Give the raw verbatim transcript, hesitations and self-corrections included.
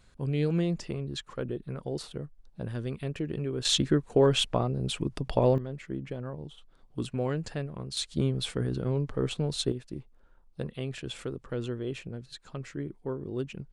O'Neill maintained his credit in Ulster, and having entered into a secret correspondence with the parliamentary generals, was more intent on schemes for his own personal safety than anxious for the preservation of his country or religion.